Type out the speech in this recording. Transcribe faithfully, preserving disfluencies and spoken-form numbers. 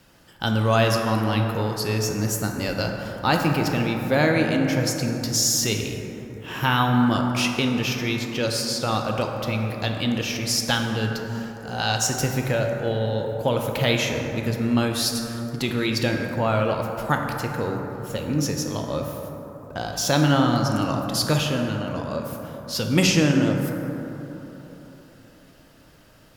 and the rise of online courses and this, that and the other, I think it's going to be very interesting to see how much industries just start adopting an industry standard uh, certificate or qualification, because most degrees don't require a lot of practical things. It's a lot of uh, seminars and a lot of discussion and a lot of submission of